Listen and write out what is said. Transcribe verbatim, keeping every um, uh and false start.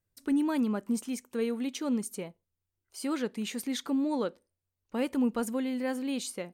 с пониманием отнеслись к твоей увлеченности. Все же ты еще слишком молод, поэтому и позволили развлечься.